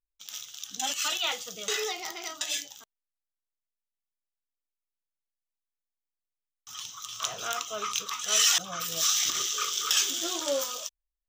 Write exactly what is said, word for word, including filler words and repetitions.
घर खड़ी आयल से दे चला कोई चिकन हो गया दो